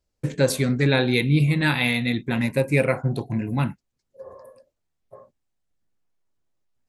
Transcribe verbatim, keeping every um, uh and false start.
aceptación del alienígena en el planeta Tierra junto con el humano.